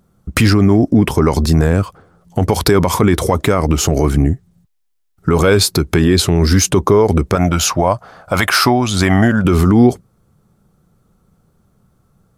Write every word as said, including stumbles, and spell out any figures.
Pigeonneau, outre l'ordinaire, emportait au bas les trois quarts de son revenu. Le reste payait son juste au corps de panne de soie, avec choses et mules de velours